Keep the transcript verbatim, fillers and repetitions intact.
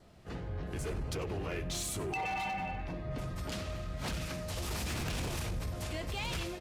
is a double-edged sword. Good game!